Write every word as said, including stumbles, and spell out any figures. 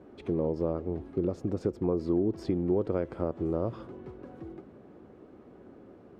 Ich genau sagen. Wir lassen das jetzt mal so, ziehen nur drei Karten nach.